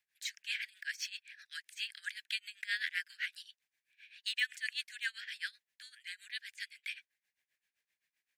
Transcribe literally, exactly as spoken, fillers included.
죽게 하는 것이 어찌 어렵겠는가라고 하니 이병정이 두려워하여 또 뇌물을 바쳤는데